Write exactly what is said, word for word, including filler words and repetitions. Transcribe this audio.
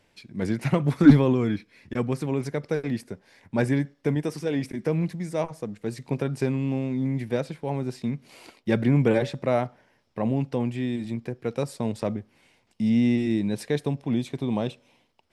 Mas ele tá na bolsa de valores. E a bolsa de valores é capitalista. Mas ele também tá socialista. Ele tá muito bizarro, sabe? Vai se contradizendo num- em diversas formas assim. E abrindo brecha pra, pra um montão de, de interpretação, sabe? E nessa questão política e tudo mais.